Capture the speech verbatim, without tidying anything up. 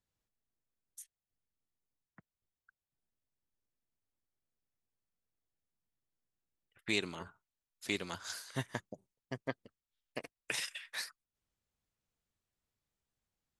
Firma, firma.